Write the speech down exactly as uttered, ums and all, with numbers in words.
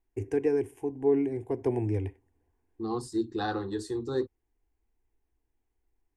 historia del fútbol en cuanto a mundiales. No, sí, claro, yo siento de